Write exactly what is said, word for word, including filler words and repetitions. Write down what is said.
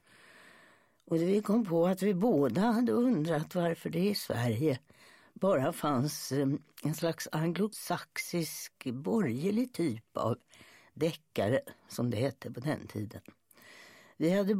Och vi kom på att vi båda hade undrat varför det i Sverige bara fanns en slags anglosaxisk borgerlig typ av deckare, som det hette på den tiden. Vi hade